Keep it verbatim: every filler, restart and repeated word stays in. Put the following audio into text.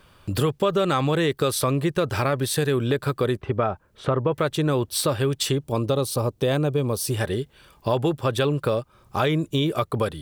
ଧ୍ରୁପଦ ନାମରେ ଏକ ସଙ୍ଗୀତ ଧାରା ବିଷୟରେ ଉଲ୍ଲେଖ କରିଥିବା ସର୍ବପ୍ରାଚୀନ ଉତ୍ସ ହେଉଛି ପନ୍ଦର ଶହ ତେୟାନବେ ମସିହାରେ ଅବୁ ଫଜଲ୍‌ଙ୍କ 'ଆଇନ୍-ଇ-ଅକ୍‌ବରୀ' ।